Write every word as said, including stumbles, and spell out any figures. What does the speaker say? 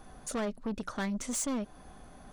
It's like we declined to say.